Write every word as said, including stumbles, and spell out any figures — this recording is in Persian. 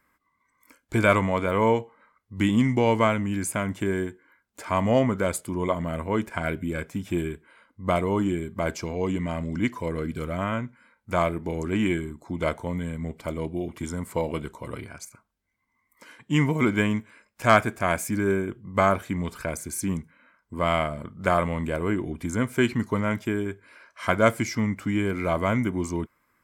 پدر و مادرها به این باور میرسن که تمام دستورالعمل‌های تربیتی که برای بچه‌های معمولی کارایی دارن درباره کودکان مبتلا به اوتیسم فاقد کارایی هستن. این والدین تحت تاثیر برخی متخصصین و درمانگرای اوتیسم فکر میکنن که هدفشون توی روند بزرگ